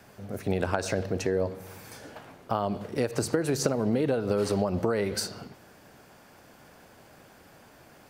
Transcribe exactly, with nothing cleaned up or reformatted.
if you need a high strength material. Um, if the spares we sent out were made out of those and one breaks,